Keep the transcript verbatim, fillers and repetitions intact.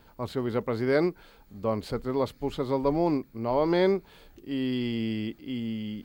el seu vicepresident, doncs s'ha tret les puces al damunt novament i, i,